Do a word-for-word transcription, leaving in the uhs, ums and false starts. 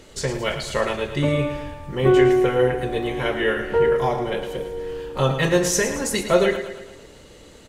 Same way, start on a D, major third, and then you have your, your augmented fifth. Um, and then same as the other